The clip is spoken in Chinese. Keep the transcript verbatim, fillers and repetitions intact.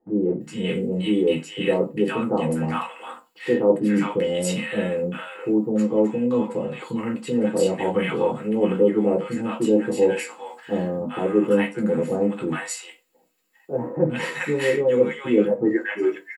也可能是有比较有增长了嘛，至少比以前嗯初中、高中那会儿青春期那会儿要好很多，因为我们都知道青春期的时候，嗯孩子跟父母的关系，用用一个词也来说就是